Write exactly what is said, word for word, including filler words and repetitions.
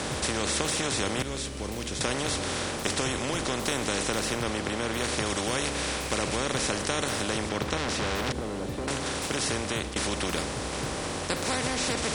sido socios y amigos por muchos años. Estoy muy contenta de estar haciendo mi primer viaje a Uruguay para poder resaltar la importancia de nuestra relación presente y futura. The partnership